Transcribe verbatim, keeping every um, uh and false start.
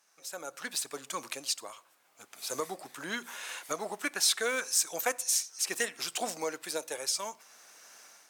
Ça m'a plu parce que c'est pas du tout un bouquin d'histoire. Ça m'a beaucoup plu, m'a beaucoup plu parce que, en fait, ce qui était, je trouve moi le plus intéressant,